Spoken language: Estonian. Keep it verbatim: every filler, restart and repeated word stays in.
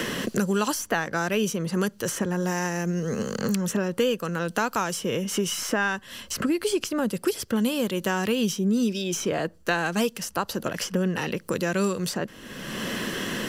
nagu lastega reisimise mõttes sellele, sellele teekonnale tagasi, siis, siis ma küsiks niimoodi, et kuidas planeerida reisi nii viisi, et väikesed lapsed oleksid õnnelikud ja rõõmsad.